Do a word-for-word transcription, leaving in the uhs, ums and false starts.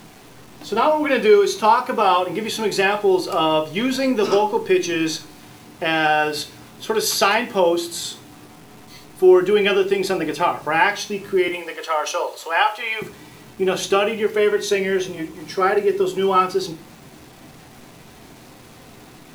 So now what we're going to do is talk about and give you some examples of using the vocal pitches as sort of signposts for doing other things on the guitar, for actually creating the guitar solo. So after you've you know, studied your favorite singers and you, you try to get those nuances and